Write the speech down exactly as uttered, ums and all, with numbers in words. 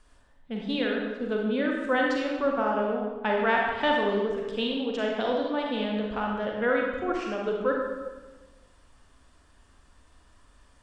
And here, through the mere frenzy of bravado, I rapped heavily with a cane which I held in my hand upon that very portion of the brick